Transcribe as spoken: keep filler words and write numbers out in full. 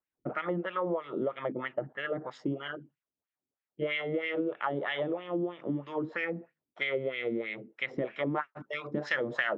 También de lo, lo que me comentaste de la cocina, hay, hay algún un dulce que, que sea el que más te guste hacer. O sea,